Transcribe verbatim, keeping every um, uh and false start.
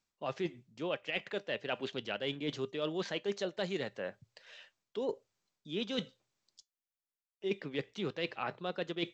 और फिर जो अट्रैक्ट करता है फिर आप उसमें ज्यादा इंगेज होते हैं और वो साइकिल चलता ही रहता है। तो ये जो एक व्यक्ति होता है, एक आत्मा का जब एक